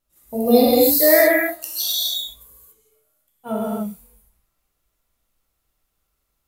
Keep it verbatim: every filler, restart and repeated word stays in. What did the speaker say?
Windsor. Um.